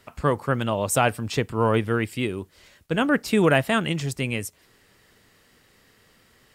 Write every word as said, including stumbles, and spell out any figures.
a pro-criminal aside from Chip Roy, very few. But number two, what I found interesting is